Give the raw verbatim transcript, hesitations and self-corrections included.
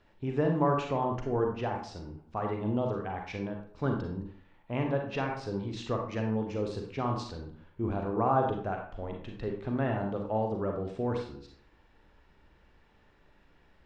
He then marched on toward Jackson, fighting another action at Clinton, and at Jackson he struck General Joseph Johnston, who had arrived at that point to take command of all the rebel forces.